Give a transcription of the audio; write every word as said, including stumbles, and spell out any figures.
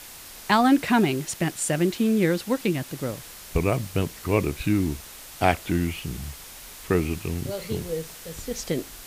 Alan Cumming spent seventeen years working at the Grove. But I've met quite a few actors and presidents. Well, he was assistant